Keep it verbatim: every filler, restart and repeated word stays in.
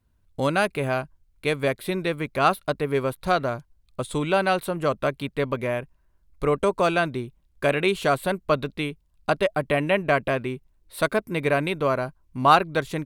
ਉਨ੍ਹਾਂ ਕਿਹਾ ਕਿ ਵੈਕਸੀਨ ਦੇ ਵਿਕਾਸ ਅਤੇ ਵਿਵਸਥਾ ਦਾ ਅਸੂਲਾਂ ਨਾਲ ਸਮਝੌਤਾ ਕੀਤੇ ਬਗ਼ੈਰ, ਪ੍ਰੋਟੋਕਾਲਾਂ ਦੀ ਕਰੜੀ ਸ਼ਾਸਨ ਪੱਧਤੀ ਅਤੇ ਅਟੈਂਡੈਂਟ ਡਾਟਾ ਦੀ ਸਖ਼ਤ ਨਿਗਰਾਨੀ ਦੁਆਰਾ ਮਾਰਗ ਦਰਸ਼ਨ